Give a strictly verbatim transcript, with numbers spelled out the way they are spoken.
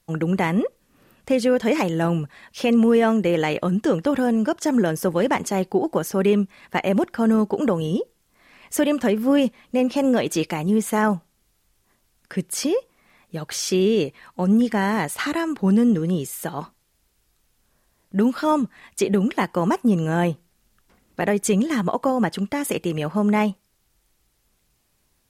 đúng đắn. Taeju thấy hài lòng, khen Mu-yeong để lại ấn tượng tốt hơn gấp trăm lần so với bạn trai cũ của So-rim và em út Konu cũng đồng ý. So-rim thấy vui nên khen ngợi chị cả như sau. 그치? 역시 언니가 사람 보는 눈이 있어. Đúng không? Chị đúng là có mắt nhìn người. Và đây chính là mẫu câu mà chúng ta sẽ tìm hiểu hôm nay.